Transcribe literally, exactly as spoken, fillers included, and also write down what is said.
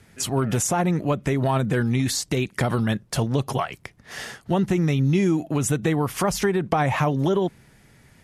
were deciding what they wanted their new state government to look like. One thing they knew was that they were frustrated by how little